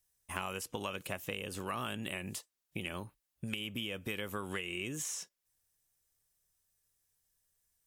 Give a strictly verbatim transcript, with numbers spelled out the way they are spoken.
how this beloved cafe is run and, you know, maybe a bit of a raise.